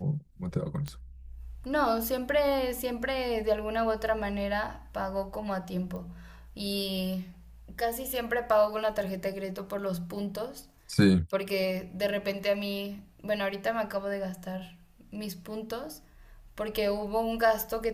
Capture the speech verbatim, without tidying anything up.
¿O cómo te va con eso? No, siempre, siempre de alguna u otra manera pagó como a tiempo. Y casi siempre pago con la tarjeta de crédito por los puntos, Sí, porque de repente a mí, bueno, ahorita me acabo de gastar mis puntos, porque hubo un gasto que